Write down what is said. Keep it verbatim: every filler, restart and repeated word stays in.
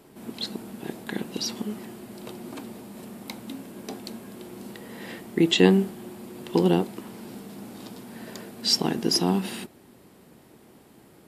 Let's go back, grab this one. Reach in, pull it up, slide this off.